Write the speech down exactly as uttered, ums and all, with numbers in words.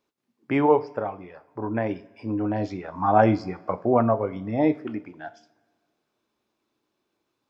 Viu a Austràlia, Brunei, Indonèsia, Malàisia, Papua Nova Guinea i Filipines.